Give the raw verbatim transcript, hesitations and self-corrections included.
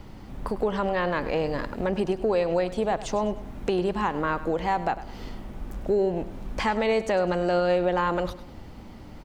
คือกูทำงานหนักเองอะมันผิดที่กูเองเว้ยที่แบบช่วงปีที่ผ่านมากูแทบแบบกูแทบไม่ได้เจอมันเลยเวลามัน